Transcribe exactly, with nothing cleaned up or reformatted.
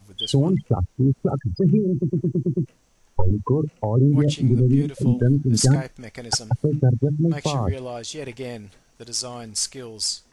with this one. Watching the beautiful escape mechanism makes you realise yet again the design skills